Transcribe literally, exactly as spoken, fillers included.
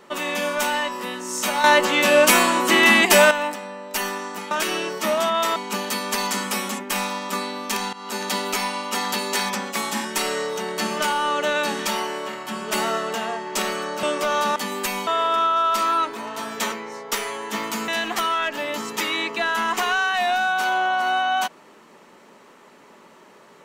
Right beside you, dear. Louder, louder, can hardly speak.